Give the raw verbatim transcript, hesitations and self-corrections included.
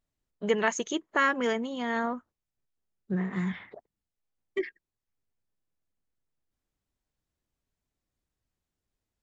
Generasi kita, milenial. Nah.